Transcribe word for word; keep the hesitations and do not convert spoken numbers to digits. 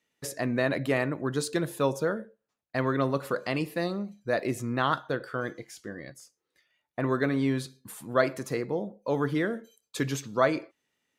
And then again, we're just going to filter and we're going to look for anything that is not their current experience. And we're going to use write to table over here to just write